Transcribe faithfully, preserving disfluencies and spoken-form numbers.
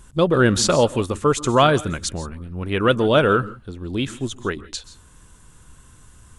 Milbury himself was the first to rise the next morning, and when he had read the letter, his relief was great.